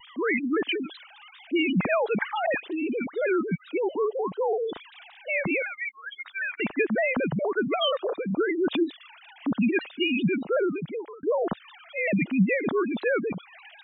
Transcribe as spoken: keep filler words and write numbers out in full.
great riches. He held the highest need of greater than silver or gold. In the N I V version says his name is more than powerful than great riches. His seed is better than silver or gold. And the King James version says that